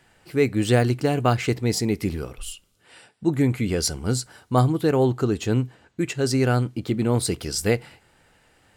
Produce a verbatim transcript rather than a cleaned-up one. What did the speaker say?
ve güzellikler bahşetmesini diliyoruz. Bugünkü yazımız Mahmut Erol Kılıç'ın üç Haziran iki bin on sekiz'de